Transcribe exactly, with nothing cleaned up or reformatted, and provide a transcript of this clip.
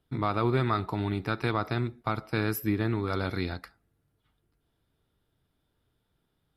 Badaude mankomunitate baten parte ez diren udalerriak.